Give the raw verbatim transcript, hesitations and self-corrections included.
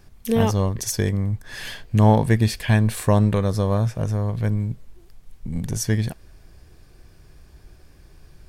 Ja. Also deswegen, no, wirklich kein Front oder sowas. Also wenn das wirklich